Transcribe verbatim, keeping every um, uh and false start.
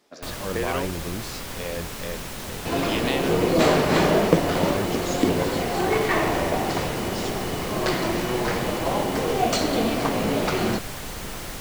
are lying loose and and, and yeah, are just